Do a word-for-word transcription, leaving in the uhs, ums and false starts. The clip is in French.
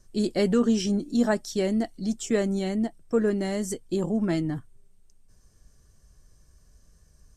et est d'origine irakienne, lituanienne, polonaise et roumaine.